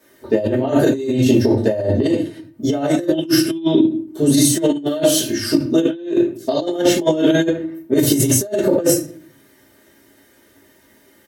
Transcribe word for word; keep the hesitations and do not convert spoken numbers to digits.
değerli, marka değeri için çok değerli. Yayda buluştuğu pozisyonlar, şutları, alan aşmaları ve fiziksel kapasite